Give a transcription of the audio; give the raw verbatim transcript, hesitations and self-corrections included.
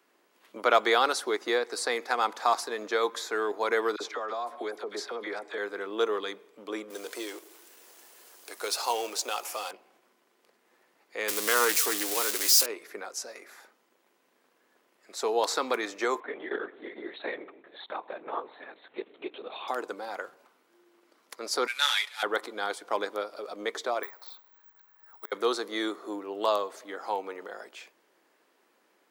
But I'll be honest with you, at the same time I'm tossing in jokes or whatever to start off with, there'll be some of you out there that are literally bleeding in the pew because home's not fun. And the marriage where you wanted to be safe, you're not safe. And so while somebody's joking, you're you're saying, stop that nonsense. Get, get to the heart of the matter. And so tonight, I recognize we probably have a, a mixed audience. We have those of you who love your home and your marriage.